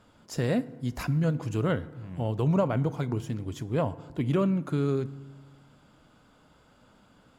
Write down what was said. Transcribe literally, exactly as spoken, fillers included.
이 단면 구조를 음. 어, 너무나 완벽하게 볼 수 있는 곳이고요. 또 이런 그